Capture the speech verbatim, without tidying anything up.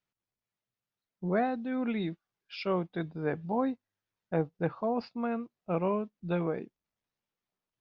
“Where do you live?” shouted the boy as the horseman rode away.